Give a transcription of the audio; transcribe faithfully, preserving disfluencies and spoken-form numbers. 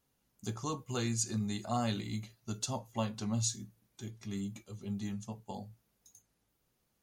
The club plays in the I-League, the top-flight domestic league of Indian football.